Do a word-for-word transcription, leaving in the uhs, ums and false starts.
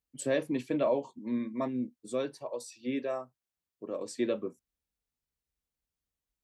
zu helfen. Ich finde auch, m man sollte aus jeder oder aus jeder Be